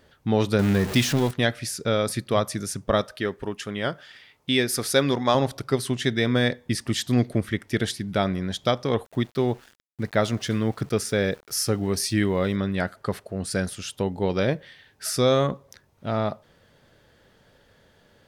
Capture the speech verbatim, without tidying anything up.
може да е неетично в някакви а, ситуации да се правят такива проучвания и е съвсем нормално в такъв случай да имаме изключително конфликтиращи данни. Нещата, върху които да кажем, че науката се съгласила, има някакъв консенсус, що годе, са а,